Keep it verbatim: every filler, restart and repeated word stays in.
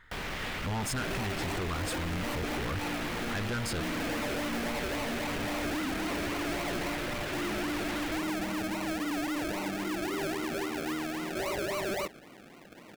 While it's not connected to the last one in the Cold War, I've done so.